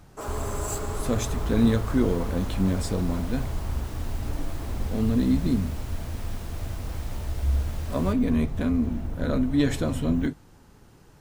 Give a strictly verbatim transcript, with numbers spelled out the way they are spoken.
Saç diplerini yakıyor o yani kimyasal madde. Onları iyi değil. Ama genellikle herhalde bir yaştan sonra dök.